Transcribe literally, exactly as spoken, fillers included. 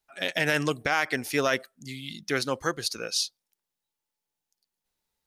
and then look back and feel like you, there's no purpose to this.